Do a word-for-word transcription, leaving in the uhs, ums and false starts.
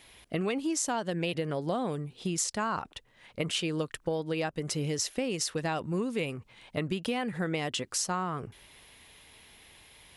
And when he saw the maiden alone, he stopped, and she looked boldly up into his face without moving, and began her magic song.